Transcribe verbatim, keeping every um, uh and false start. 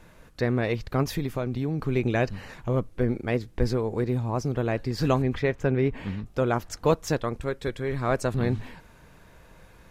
stellen mir echt ganz viele, vor allem die jungen Kollegen, leid. Mhm. Aber bei, bei so alten Hasen oder Leute, die so lange im Geschäft sind wie ich, mhm. da läuft es Gott sei Dank, toll, toll, toll, hau jetzt auf neuen. Mhm.